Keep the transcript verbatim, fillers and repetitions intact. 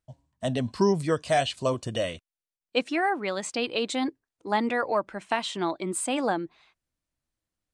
and improve your cash flow today. If you're a real estate agent, lender, or professional in Salem,